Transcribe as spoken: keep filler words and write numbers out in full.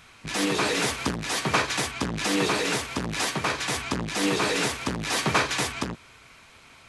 Music. Music. Music.